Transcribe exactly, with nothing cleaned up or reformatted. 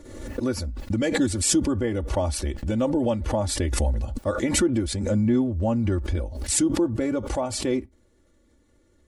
Listen, the makers of Super Beta Prostate, the number one prostate formula, are introducing a new wonder pill. Super Beta Prostate